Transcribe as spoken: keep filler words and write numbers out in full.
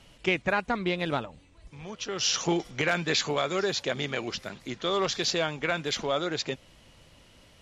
que tratan bien el balón. Muchos ju- grandes jugadores que a mí me gustan, y todos los que sean grandes jugadores que